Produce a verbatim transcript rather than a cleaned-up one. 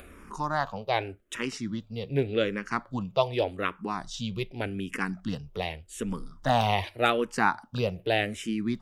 ข้อแรกของการใช้ชีวิตเนี่ยหนึ่งเลยนะครับคุณต้องยอมรับว่าชีวิตมันมีการเปลี่ยนแปลงเสมอแต่เราจะเปลี่ยนแปลงชีวิต